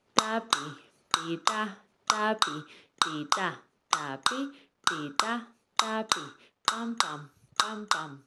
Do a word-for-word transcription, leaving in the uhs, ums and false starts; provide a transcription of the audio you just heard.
tapi, pita, tapi, pita, tapi, pita, tapi, pam pam, pam pam.